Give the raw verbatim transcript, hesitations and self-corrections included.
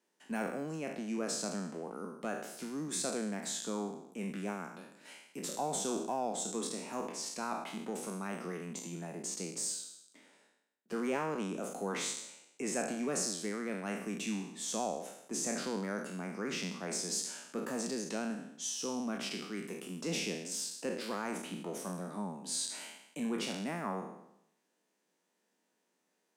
not only at the U S southern border, but through southern Mexico and beyond. It's also all supposed to help stop people from migrating to the United States. The reality, of course, is that the U S is very unlikely to solve the Central American migration crisis because it has done so much to create the conditions that drive people from their homes, and which have now